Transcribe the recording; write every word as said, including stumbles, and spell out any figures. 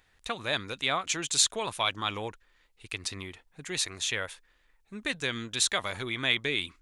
"Tell them that the archer is disqualified, my lord," he continued, addressing the Sheriff, "and bid them discover who he may be.